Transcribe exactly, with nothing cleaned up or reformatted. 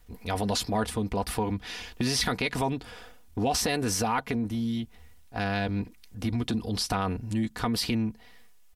ja, van dat smartphone-platform. Dus eens gaan kijken van, wat zijn de zaken die, um, die moeten ontstaan? Nu, ik ga misschien